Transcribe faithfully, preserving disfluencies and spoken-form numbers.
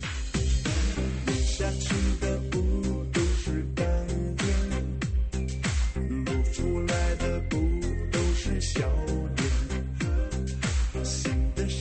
下去的雾都是感应，露出来的不都是笑。